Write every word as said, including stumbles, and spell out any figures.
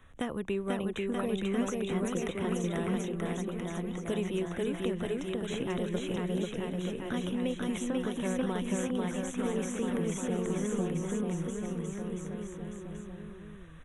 That would be running to running to answer depending on but if you could if you could if you she added she added she added I can make you so with her my her my